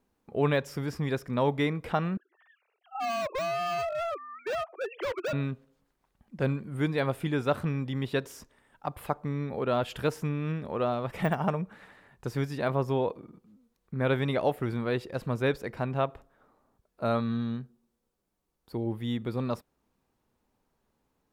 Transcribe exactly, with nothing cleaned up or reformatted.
ohne jetzt zu wissen, wie das genau gehen kann, dann, dann würden sie einfach viele Sachen, die mich jetzt abfacken oder stressen oder keine Ahnung, das würde sich einfach so mehr oder weniger auflösen, weil ich erstmal selbst erkannt habe, ähm, so wie besonders